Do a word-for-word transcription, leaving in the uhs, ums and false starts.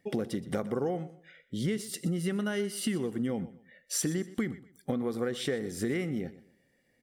платить добром, есть неземная сила в нем, слепым он возвращает зрение,